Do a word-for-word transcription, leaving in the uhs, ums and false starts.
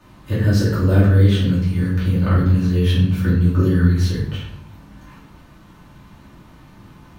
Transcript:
It has a collaboration with the European Organization for Nuclear Research.